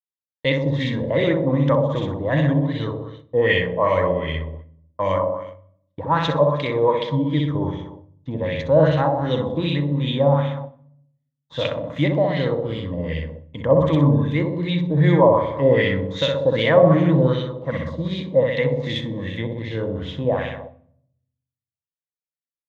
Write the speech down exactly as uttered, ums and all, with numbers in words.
Det kunne vi jo have ungdomsstol, det er en mulighed. Øh, og, øh, og jeg har til opgave at kigge på de registrerede træfheder måske lidt mere sådan firkantet en, øh, en domstol nødvendigvis behøver. Øh, så, så det er jo en mulighed, kan man sige, at Datatilsynet i virkeligheden her